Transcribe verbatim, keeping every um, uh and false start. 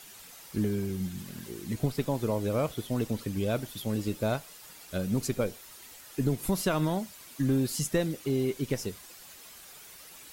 le, les conséquences de leurs erreurs, ce sont les contribuables, ce sont les États, euh, donc c'est pas eux. Et donc foncièrement, le système est, est cassé.